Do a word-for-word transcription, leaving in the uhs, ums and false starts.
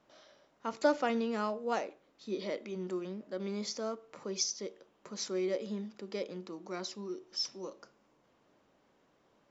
After finding out what he had been doing, the minister persuaded him to get into grassroots work.